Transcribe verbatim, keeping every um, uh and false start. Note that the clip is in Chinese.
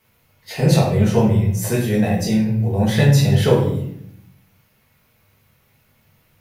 陈小林说明此举乃经武龙生前授意。